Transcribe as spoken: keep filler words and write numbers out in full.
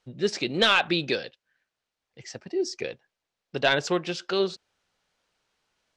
This could not be good. Except it is good. The dinosaur just goes